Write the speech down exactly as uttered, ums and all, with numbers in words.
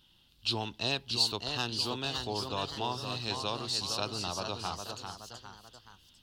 جمعه بیست و پنجم خرداد ماه هزار و سیصد و نود و هفت